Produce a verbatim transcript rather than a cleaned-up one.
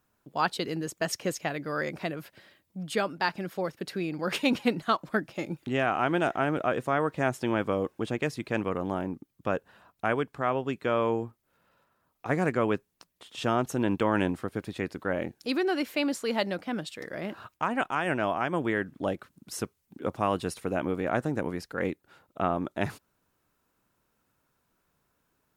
watch it in this best kiss category and kind of jump back and forth between working and not working. Yeah, I'm gonna. I'm if I were casting my vote, which I guess you can vote online, but I would probably go. I got to go with Johnson and Dornan for Fifty Shades of Grey. Even though they famously had no chemistry, right? I don't. I don't know. I'm a weird like su- apologist for that movie. I think that movie is great. Um, and